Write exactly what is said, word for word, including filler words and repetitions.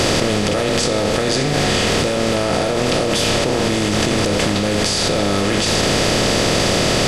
in the right uh, pricing, then uh, I don't I would probably think that we might uh, reach